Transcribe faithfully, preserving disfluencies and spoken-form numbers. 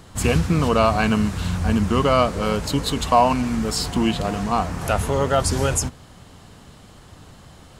Patienten oder einem, einem Bürger äh, zuzutrauen, das tue ich allemal. Davor gab es übrigens